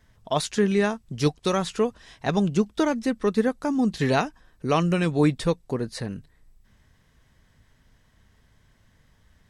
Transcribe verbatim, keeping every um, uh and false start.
Australia, যুক্তরাষ্ট্র এবং যুক্তরাজ্যের প্রতিরক্ষা মন্ত্রীরা লন্ডনে বৈঠক করেছেন।